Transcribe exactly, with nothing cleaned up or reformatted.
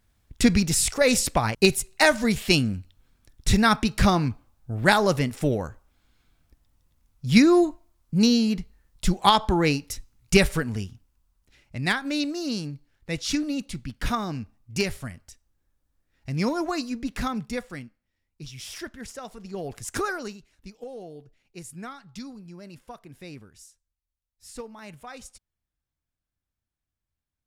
to be disgraced by. It's everything to not become relevant for. You need to operate differently. And that may mean that you need to become different. And the only way you become different is you strip yourself of the old, because clearly the old is not doing you any fucking favors. So my advice to